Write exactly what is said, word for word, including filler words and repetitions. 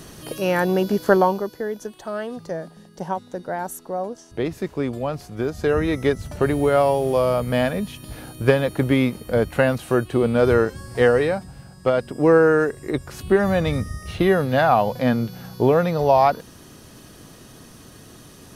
and maybe for longer periods of time to, to help the grass growth? Basically, once this area gets pretty well uh, managed, then it could be uh, transferred to another area. But we're experimenting here now and learning a lot.